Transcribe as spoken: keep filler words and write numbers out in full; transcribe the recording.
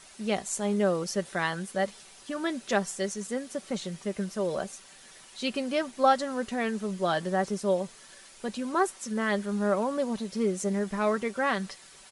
"Yes, I know," said Franz, "that human justice is insufficient to console us. She can give blood in return for blood, that is all. But you must demand from her only what it is in her power to grant."